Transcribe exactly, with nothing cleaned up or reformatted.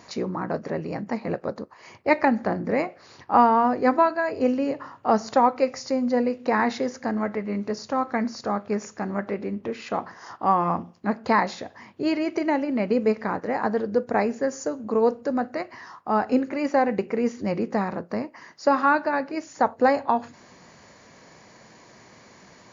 Achieve ಮಾಡೋದ್ರಲ್ಲಿ ಅಂತ ಹೇಳ್ಬೋದು. ಯಾಕಂತಂದರೆ ಯಾವಾಗ ಇಲ್ಲಿ stock ಎಕ್ಸ್ಚೇಂಜಲ್ಲಿ cash is converted into stock and stock is converted into Shah cash, ಈ ರೀತಿಯಲ್ಲಿ ನಡಿಬೇಕಾದ್ರೆ ಅದರದ್ದು ಪ್ರೈಸಸ್ಸು ಗ್ರೋತ್ ಮತ್ತು ಇನ್ಕ್ರೀಸ್ ಆರ್ ಡಿಕ್ರೀಸ್ ನಡೀತಾ ಇರುತ್ತೆ. ಸೊ ಹಾಗಾಗಿ ಸಪ್ಲೈ ಆಫ್